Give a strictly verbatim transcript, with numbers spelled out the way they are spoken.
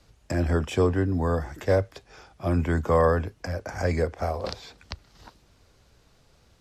and her children were kept under guard at Haga Palace.